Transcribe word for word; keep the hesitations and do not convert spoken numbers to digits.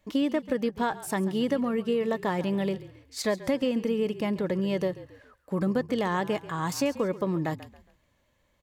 സംഗീതപ്രതിഭ സംഗീതമൊഴികെയുള്ള കാര്യങ്ങളിൽ ശ്രദ്ധ കേന്ദ്രീകരിക്കാൻ തുടങ്ങിയത് കുടുംബത്തിലാകെ ആശയക്കുഴപ്പമുണ്ടാക്കി.